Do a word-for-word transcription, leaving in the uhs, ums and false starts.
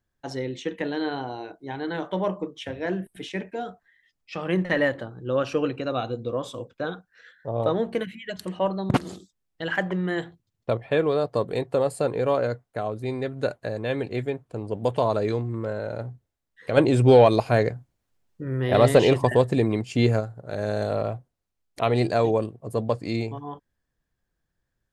زي الشركة اللي أنا يعني أنا يعتبر كنت شغال في شركة شهرين ثلاثة، اللي هو شغل كده بعد الدراسة وبتاع. اه. فممكن أفيدك في الحوار ده م- إلى حد ما. طب حلو ده. طب انت مثلا ايه رأيك، عاوزين نبدأ آه، نعمل ايفنت نظبطه على يوم آه، كمان اسبوع ولا حاجة؟ يعني مثلا ايه ماشي ده. الخطوات اللي بنمشيها؟ آه، اعمل ايه الاول، اظبط ايه؟ اه